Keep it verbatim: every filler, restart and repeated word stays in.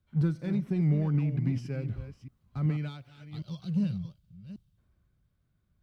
Does anything more need to be said? I mean, I, I again.